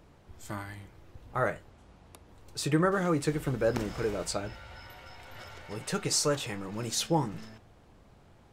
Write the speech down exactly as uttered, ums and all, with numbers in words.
Fine. Alright. So do you remember how he took it from the bed and he put it outside? Well, he took his sledgehammer and when he swung,